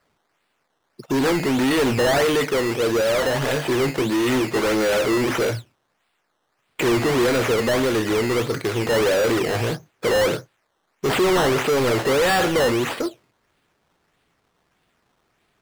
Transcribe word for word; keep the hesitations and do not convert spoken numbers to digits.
Sí lo entendí, el baile con rayadas, ajá, sí lo entendí, pero me da risa. Creí que me iban a hacer daño leyéndolo porque es un rayador y ajá, pero bueno. Estuvo mal, estuvo mal, te voy a dar no, ¿listo?